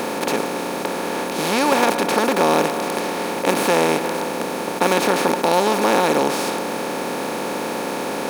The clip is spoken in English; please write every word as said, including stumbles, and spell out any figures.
to. You have to turn to God and say, I'm going to turn from all of my idols